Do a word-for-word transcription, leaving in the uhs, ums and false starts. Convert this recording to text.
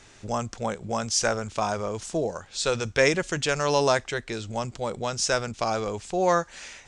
one point one seven five zero four. So the beta for General Electric is one point one seven five zero four,